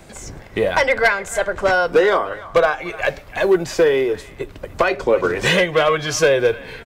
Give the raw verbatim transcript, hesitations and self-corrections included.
Yeah. Underground supper club. They are, but I, I, I wouldn't say it's it, like Fight Club or anything, but I would just say that